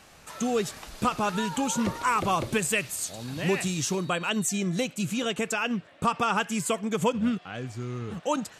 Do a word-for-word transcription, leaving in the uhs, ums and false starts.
Durch. Papa will duschen, aber besetzt. Oh, nee. Mutti schon beim Anziehen legt die Viererkette an. Papa hat die Socken gefunden. Also. Und